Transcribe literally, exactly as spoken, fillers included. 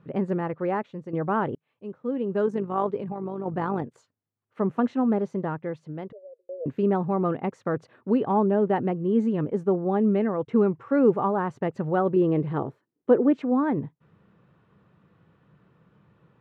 enzymatic reactions in your body, including those involved in hormonal balance. From functional medicine doctors to mental and female hormone experts, we all know that magnesium is the one mineral to improve all aspects of well-being and health. But which one?